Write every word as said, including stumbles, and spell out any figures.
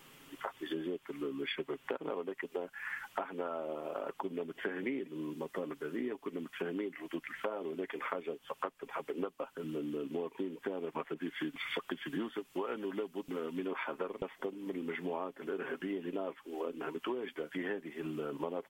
احتجاجات الشباب تاعنا، ولكن احنا كنا متفاهمين المطالب هذه وكنا متفاهمين ردود الفعل. ولكن حاجه فقط نحب ننبه ان المواطنين تاعنا معتدين في شقي سيدي يوسف، وانه لابد من الحذر خاصه من المجموعات الارهابيه اللي نعرفوا انها متواجده في هذه المناطق